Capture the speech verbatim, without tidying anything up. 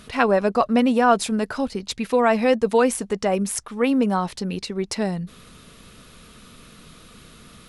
however, got many yards from the cottage before I heard the voice of the dame screaming after me to return.